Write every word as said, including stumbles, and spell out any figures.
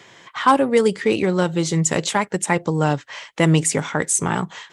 how to really create your love vision to attract the type of love that makes your heart smile.